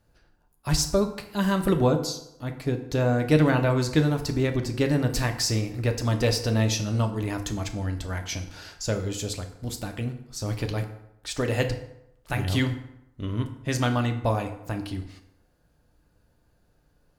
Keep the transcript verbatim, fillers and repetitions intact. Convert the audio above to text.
I spoke a handful of words. I could uh, get around. I was good enough to be able to get in a taxi and get to my destination and not really have too much more interaction. So it was just like, mustaƙim. So I could like, straight ahead. Thank yeah. you. Mm-hmm. Here's my money. Bye. Thank you.